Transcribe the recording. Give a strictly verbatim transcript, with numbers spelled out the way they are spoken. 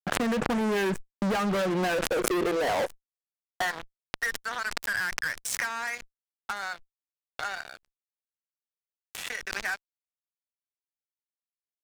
ten to twenty years younger than their associated males. And it's one hundred percent accurate. Sky, um, uh, shit, do we have